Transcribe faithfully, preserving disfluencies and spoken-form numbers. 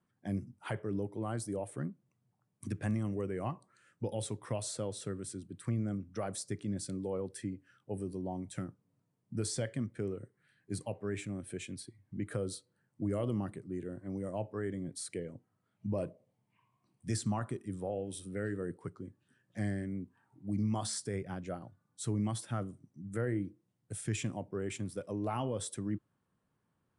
and hyper-localize the offering depending on where they are, but also cross-sell services between them, drive stickiness and loyalty over the long term. The second pillar is operational efficiency, because we are the market leader and we are operating at scale, but this market evolves very, very quickly and we must stay agile. So we must have very efficient operations that allow us to re